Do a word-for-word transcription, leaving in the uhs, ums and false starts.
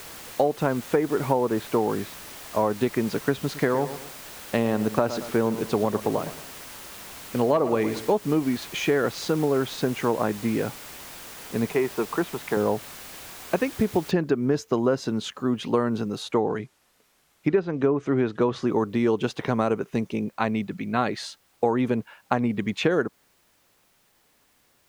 all-time favorite holiday stories are Dickens' A Christmas Carol and the classic film It's a Wonderful Life. In a lot of ways, both movies share a similar central idea. In the case of Christmas Carol, I think people tend to miss the lesson Scrooge learns in the story. He doesn't go through his ghostly ordeal just to come out of it thinking, I need to be nice, or even, I need to be charitable.